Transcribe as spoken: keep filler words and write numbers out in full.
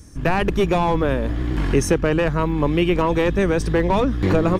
Dad की गांव में। इससे पहले हम मम्मी के गांव गए थे वेस्ट बंगाल। कल हम